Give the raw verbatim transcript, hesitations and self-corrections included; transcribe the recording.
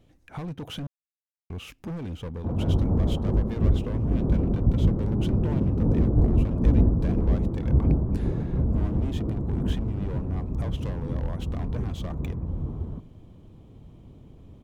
Hallituksen puhelinsovelluksesta vastaava virasto on myöntänyt, että sovelluksen toimintatehokkuus on erittäin vaihteleva. Noin viisi pilkku yksi miljoonaa australialaista on tähän saakka